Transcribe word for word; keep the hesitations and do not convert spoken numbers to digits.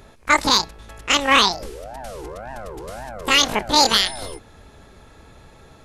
Okay, I'm ready. Time for payback.